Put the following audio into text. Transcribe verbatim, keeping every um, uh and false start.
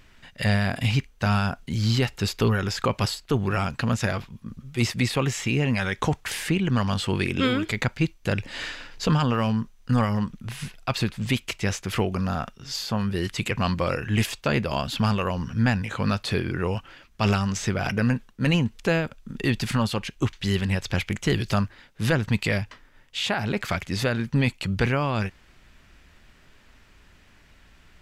eh, hitta jättestora eller skapa stora, kan man säga, vis- visualiseringar eller kortfilmer om man så vill, mm. olika kapitel som handlar om några av de absolut viktigaste frågorna som vi tycker att man bör lyfta idag, som handlar om människa och natur och balans i världen, men, men inte utifrån någon sorts uppgivenhetsperspektiv, utan väldigt mycket kärlek faktiskt, väldigt mycket berör